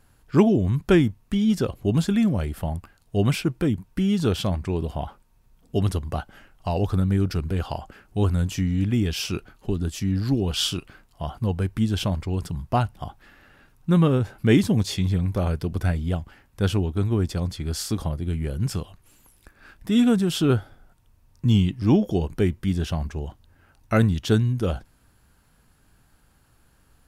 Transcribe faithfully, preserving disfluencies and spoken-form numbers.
如果我们被逼着，我们是另外一方，我们是被逼着上桌的话，我们怎么办啊？我可能没有准备好，我可能居于劣势或者居于弱势啊，那我被逼着上桌怎么办啊？那么每一种情形大概都不太一样，但是我跟各位讲几个思考的一个原则。第一个就是，你如果被逼着上桌，而你真的